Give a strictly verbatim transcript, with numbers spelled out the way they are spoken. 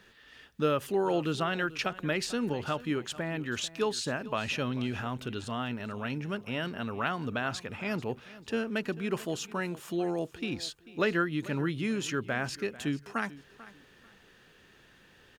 The floral designer Chuck Mason will help you expand your skill set by showing you how to design an arrangement in and around the basket handle to make a beautiful spring floral piece. Later, you can reuse your basket to practice.